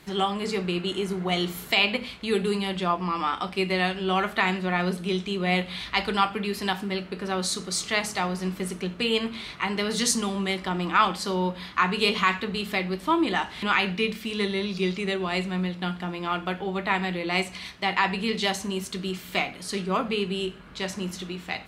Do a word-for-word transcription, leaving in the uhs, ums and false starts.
As long as your baby is well fed, you're doing your job, mama. Okay, there are a lot of times where I was guilty, where I could not produce enough milk because I was super stressed, I was in physical pain, and there was just no milk coming out. So Abigail had to be fed with formula. You know, I did feel a little guilty that why is my milk not coming out, but over time I realized that Abigail just needs to be fed. So your baby just needs to be fed.